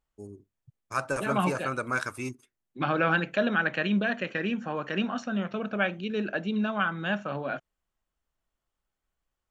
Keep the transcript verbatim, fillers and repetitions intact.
وحتى لا افلام ما هو فيه افلام ك... دمها خفيف. ما هو لو هنتكلم على كريم بقى ككريم، فهو كريم اصلا يعتبر تبع الجيل القديم نوعا ما، فهو